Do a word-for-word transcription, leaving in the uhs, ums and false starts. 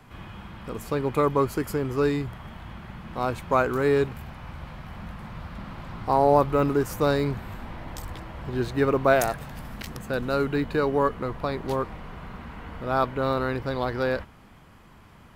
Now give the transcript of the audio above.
Got a single turbo six N Z, nice bright red. All I've done to this thing is just give it a bath. It's had no detail work, no paint work that I've done or anything like that.